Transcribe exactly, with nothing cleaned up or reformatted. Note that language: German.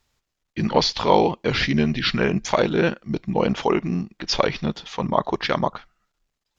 In Ostrau erschienen die schnellen Pfeile mit neun Folgen, gezeichnet von Marco Czermak.